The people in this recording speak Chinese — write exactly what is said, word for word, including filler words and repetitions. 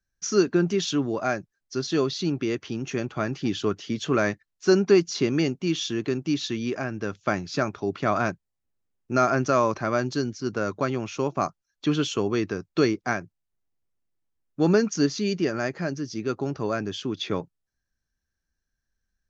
四跟第十五案则是由性别平权团体所提出来，针对前面第十跟第十一案的反向投票案。那按照台湾政治的惯用说法，就是所谓的对案。我们仔细一点来看这几个公投案的诉求。